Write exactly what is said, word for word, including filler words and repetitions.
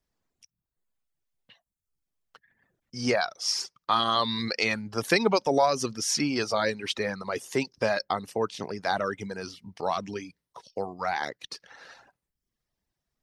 Yes. Um, and the thing about the laws of the sea, as I understand them, I think that unfortunately that argument is broadly correct.